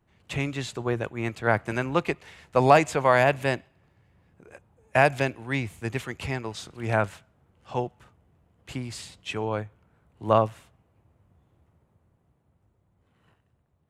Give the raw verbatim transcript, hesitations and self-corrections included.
Changes the way that we interact. And then look at the lights of our Advent, Advent wreath, the different candles we have. Hope, peace, joy, love.